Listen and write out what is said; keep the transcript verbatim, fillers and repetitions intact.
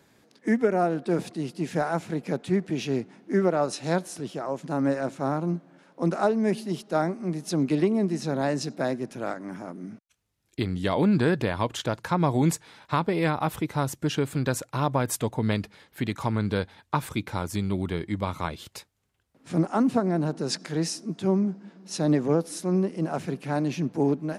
Überall dürfte ich die für Afrika typische, überaus herzliche Aufnahme erfahren. Und allen möchte ich danken, die zum Gelingen dieser Reise beigetragen haben. In Yaoundé, der Hauptstadt Kameruns, habe er Afrikas Bischöfen das Arbeitsdokument für die kommende Afrika-Synode überreicht. Von Anfang an hat das Christentum seine Wurzeln in afrikanischen Boden